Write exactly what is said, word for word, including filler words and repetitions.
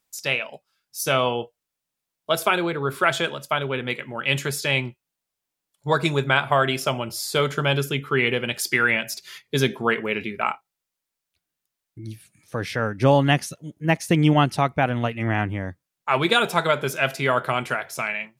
stale. So let's find a way to refresh it. Let's find a way to make it more interesting. Working with Matt Hardy, someone so tremendously creative and experienced, is a great way to do that. For sure. Joel, next next thing you want to talk about in lightning round here. Uh, we got to talk about this F T R contract signing.